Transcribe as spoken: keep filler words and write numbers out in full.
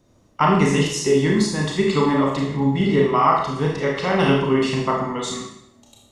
Angesichts der jüngsten Entwicklungen auf dem Immobilienmarkt wird er kleinere Brötchen backen müssen.